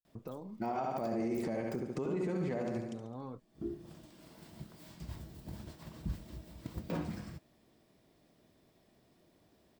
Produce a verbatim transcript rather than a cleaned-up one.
Então, Ah, parei, cara. Tô todo enferrujado. não.